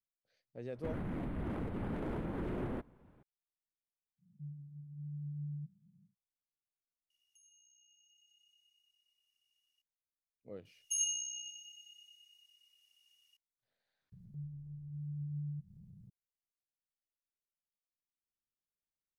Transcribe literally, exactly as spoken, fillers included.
Vas-y, à toi. Wesh.